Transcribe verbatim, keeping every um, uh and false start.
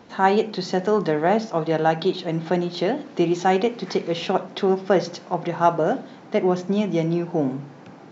Hired to settle the rest of their luggage and furniture, they decided to take a short tour first of the harbour that was near their new home.